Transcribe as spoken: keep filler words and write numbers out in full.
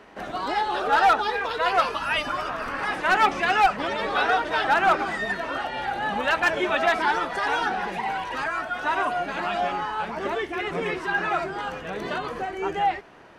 शाहरुख शाहरुख शाहरुख मुलाकात की वजह शाहरुख शाहरुख शाहरुख